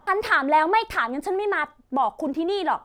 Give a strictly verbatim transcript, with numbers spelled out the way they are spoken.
ฉันถามแล้วไม่ถามงั้นฉันไม่มาบอกคุณที่นี่หรอก